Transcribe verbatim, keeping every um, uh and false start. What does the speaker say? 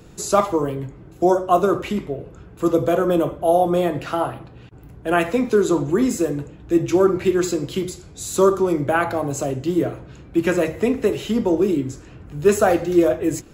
suffering for other people, for the betterment of all mankind. And I think there's a reason that Jordan Peterson keeps circling back on this idea, because I think that he believes this idea is